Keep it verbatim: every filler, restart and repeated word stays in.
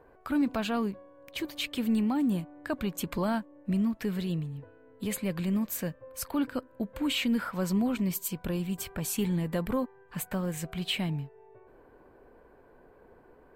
кроме, пожалуй, чуточки внимания, капли тепла, минуты времени. Если оглянуться, сколько упущенных возможностей проявить посильное добро осталось за плечами.